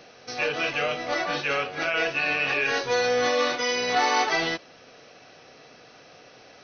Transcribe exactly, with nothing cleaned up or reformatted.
Все ждет, ждет, надеясь.